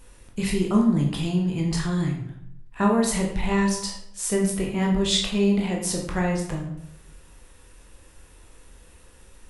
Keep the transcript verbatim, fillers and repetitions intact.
If he only came in time. Hours had passed since the ambuscade had surprised them.